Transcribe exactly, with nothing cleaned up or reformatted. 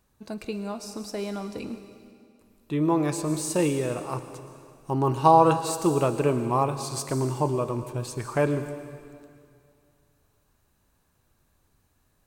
omkring oss som säger någonting. Det är många som säger att om man har stora drömmar så ska man hålla dem för sig själv.